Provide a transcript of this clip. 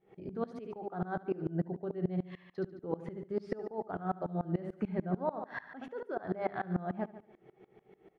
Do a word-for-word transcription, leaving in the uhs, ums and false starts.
どうしていこうかなっていうので、ここでねちょっと設定しておこうかなと思うんですけれども、まあ、一つはねあのひゃく